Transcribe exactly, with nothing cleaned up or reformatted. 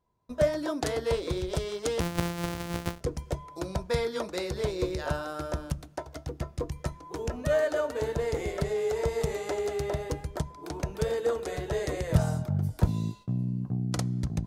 Umbele umbele umbele umbele ah umbele umbele umbele umbele ah